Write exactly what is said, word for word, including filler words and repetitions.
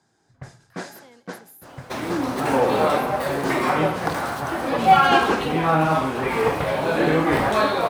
Carson is a